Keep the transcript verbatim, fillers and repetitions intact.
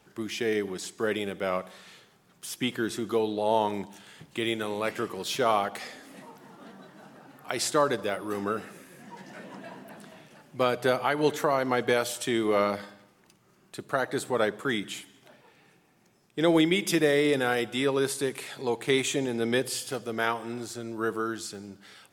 Boucher was spreading about speakers who go long getting an electrical shock. I started that rumor. But uh, I will try my best to uh, to practice what I preach. You know, we meet today in an idealistic location in the midst of the mountains and rivers and